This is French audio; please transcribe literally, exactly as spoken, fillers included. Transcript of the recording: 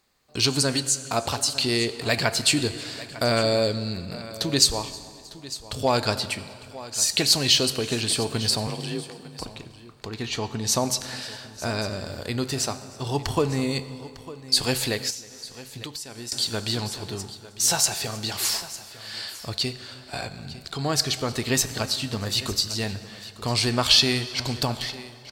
Je vous invite à pratiquer la gratitude euh, tous les soirs. Trois gratitudes. Quelles sont les choses pour lesquelles je suis reconnaissant aujourd'hui, pour lesquelles, pour lesquelles je suis reconnaissante euh, et notez ça. Reprenez ce réflexe d'observer ce qui va bien autour de vous. Ça, ça fait un bien fou. Ok. Euh, comment est-ce que je peux intégrer cette gratitude dans ma vie quotidienne? Quand je vais marcher, je contemple